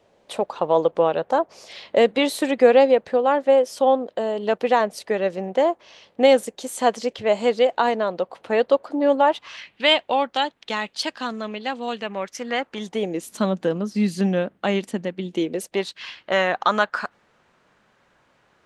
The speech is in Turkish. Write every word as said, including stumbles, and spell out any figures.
Çok havalı bu arada. Ee, bir sürü görev yapıyorlar ve son e, labirent görevinde ne yazık ki Cedric ve Harry aynı anda kupaya dokunuyorlar ve orada gerçek anlamıyla Voldemort ile bildiğimiz, tanıdığımız, yüzünü ayırt edebildiğimiz bir e, ana